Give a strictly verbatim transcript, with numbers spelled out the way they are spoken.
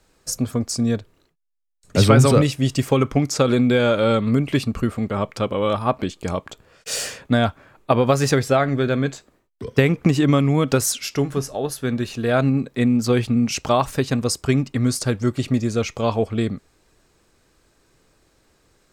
besten funktioniert. Ich also weiß auch nicht, wie ich die volle Punktzahl in der äh, mündlichen Prüfung gehabt habe, aber habe ich gehabt. Naja, aber was ich euch sagen will damit, denkt nicht immer nur, dass stumpfes Auswendiglernen in solchen Sprachfächern was bringt. Ihr müsst halt wirklich mit dieser Sprache auch leben.